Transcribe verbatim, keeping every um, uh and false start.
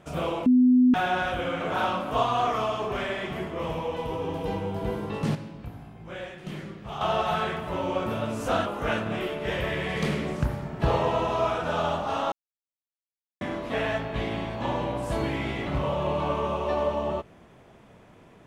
No matter how far away you go, when you pine for the sun-friendly gaze, for the home you can't be home sweet home.